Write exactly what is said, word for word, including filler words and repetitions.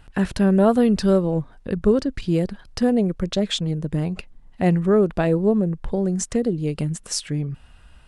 After another interval, a boat appeared, turning a projection in the bank, and rowed by a woman pulling steadily against the stream.